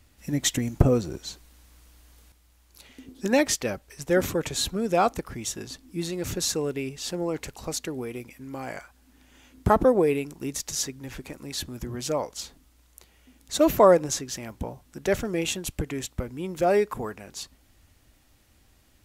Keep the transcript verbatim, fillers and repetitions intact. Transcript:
in extreme poses. The next step is therefore to smooth out the creases using a facility similar to cluster weighting in Maya. Proper weighting leads to significantly smoother results. So far in this example, the deformations produced by mean value coordinates